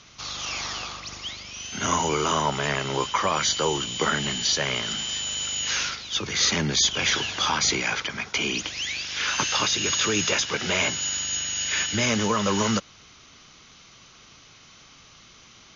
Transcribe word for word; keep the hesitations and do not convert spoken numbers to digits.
No lawman will cross those burning sands. So they send a special posse after McTeague. A posse of three desperate men. Men who are on the run